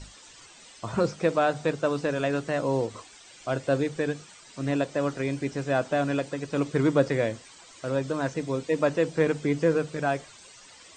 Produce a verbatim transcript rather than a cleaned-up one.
और उसके बाद फिर तब उसे रियलाइज होता है ओ, और तभी फिर उन्हें लगता है वो ट्रेन पीछे से आता है, उन्हें लगता है कि चलो फिर भी बच गए, और वो एकदम ऐसे ही बोलते ही बचे, फिर पीछे से फिर आ